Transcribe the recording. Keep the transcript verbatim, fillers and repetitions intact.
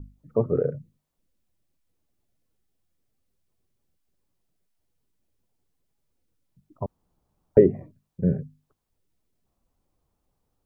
かそれ。あ、はい。うん。